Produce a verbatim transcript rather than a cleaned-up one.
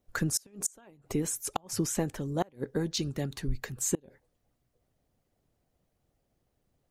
Concerned scientists also sent a letter urging them to reconsider.